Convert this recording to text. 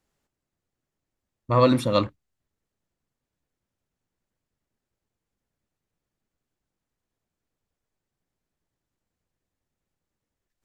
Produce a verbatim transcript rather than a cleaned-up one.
ما هو اللي مشغله.